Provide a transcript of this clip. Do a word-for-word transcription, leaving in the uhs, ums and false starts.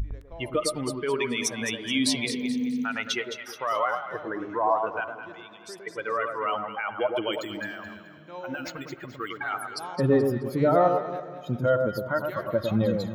You've got someone who's building these and they're using it to manage it proactively rather than being in a state where they're overwhelmed. Now, what do I do now? And that's when it becomes really powerful. It is. So there are interpreters, part of our questionnaires.